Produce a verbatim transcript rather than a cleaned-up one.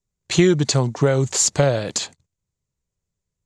Pubertal growth spurt.